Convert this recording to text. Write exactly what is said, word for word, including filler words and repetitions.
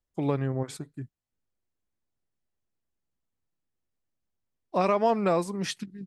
kullanıyorum oysa ki. Aramam lazım işte.